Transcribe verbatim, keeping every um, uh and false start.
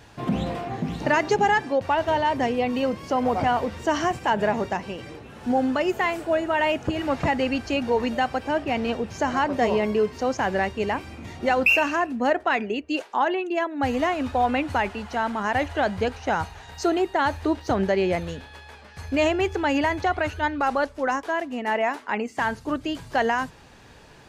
राज्यभरात गोपाळकाला दहीहंडी उत्सव मोठ्या उत्साहात साजरा होत आहे। मुंबई सायन कोळीवाडा येथील मोठ्या देवीचे गोविंदा पथक यांनी उत्साहात दहीहंडी उत्सव साजरा केला। या उत्साहात भर पाडली ती ऑल इंडिया महिला एम्पॉवरमेंट पार्टीच्या महाराष्ट्र अध्यक्षा सुनीता तूप सौंदर्य यांनी। नेहमीच महिलांच्या प्रश्नांबाबत पुढाकार घेणाऱ्या आणि सांस्कृतिक कला